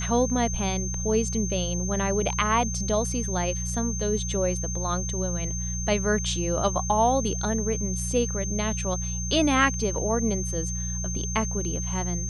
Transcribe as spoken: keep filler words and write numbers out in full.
hold my pen poised in vain when I would add to Dulcie's life some of those joys that belong to women by virtue of all the unwritten, sacred, natural, inactive ordinances of the equity of heaven.